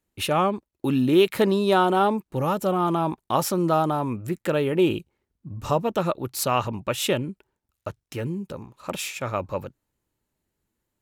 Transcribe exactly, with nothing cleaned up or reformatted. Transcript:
एषाम् उल्लेखनीयानां पुरातनानाम् आसन्दानां विक्रयणे भवतः उत्साहं पश्यन् अत्यन्तं हर्षः अभवत्।